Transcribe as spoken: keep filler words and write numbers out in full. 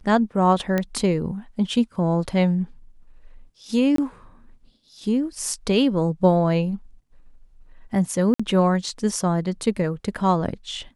That brought her to, and she called him, You, you stable boy. And so George decided to go to college.